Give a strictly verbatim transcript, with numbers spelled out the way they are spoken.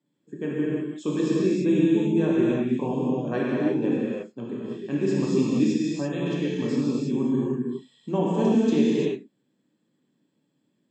If you can get, so basically the input we are getting from right to left. Okay, and this machine, this finite state machine is able to. Now first check